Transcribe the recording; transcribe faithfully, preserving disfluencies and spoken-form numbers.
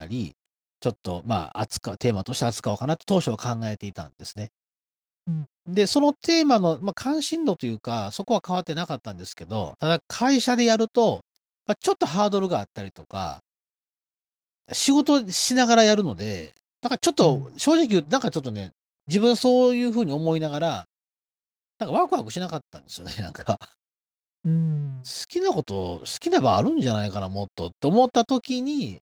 り、ちょっと、まあ、扱うテーマとして扱おうかなと当初は考えていたんですね。うん。で、そのテーマの、まあ、関心度というか、そこは変わってなかったんですけど、ただ会社でやると、まあ、ちょっとハードルがあったりとか、仕事しながらやるので、なんかちょっとうん。正直言うと、なんかちょっとね、自分はそういう風に思いながら、なんかワクワクしなかったんですよね、なんか。うーん。好きなこと好きな場あるんじゃないかな、もっとって思った時に